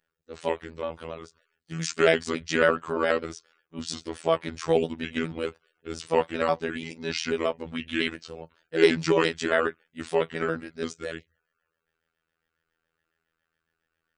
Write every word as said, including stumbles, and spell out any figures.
The fucking Dom Carlitos. Douchebags like Jared Carabas, who's just a fucking troll to begin with, is fucking out there eating this shit up, and we gave it to him. Hey, enjoy it, Jared. You fucking earned it this day.